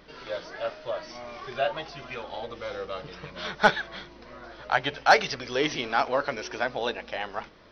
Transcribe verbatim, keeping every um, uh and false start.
Yes, F plus. Because that makes you feel all the better about getting it out. I get to, I get to be lazy and not work on this because I'm holding a camera.